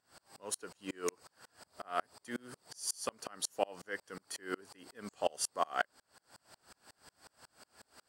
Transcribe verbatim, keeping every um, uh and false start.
most of you uh, do sometimes fall victim to the impulse buy.